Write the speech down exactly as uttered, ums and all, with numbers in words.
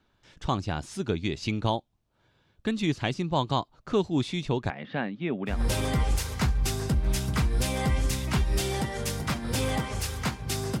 创下四个月新高。根据财新报告，客户需求改善，业务量。